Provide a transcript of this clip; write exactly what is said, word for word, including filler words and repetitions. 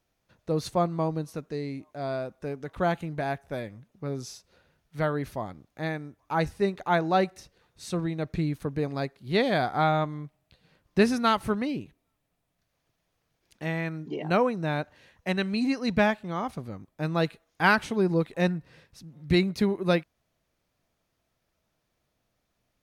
those fun moments that they uh, the the cracking back thing was very fun, and I think I liked Serena P for being like, yeah, um, this is not for me, and yeah. knowing that, and immediately backing off of him, and like actually look and being too like